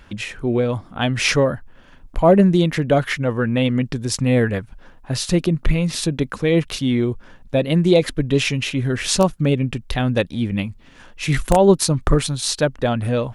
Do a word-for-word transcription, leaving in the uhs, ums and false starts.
who will, I'm sure, pardon the introduction of her name into this narrative, has taken pains to declare to you that in the expedition she herself made into town that evening, she followed some persons step downhill,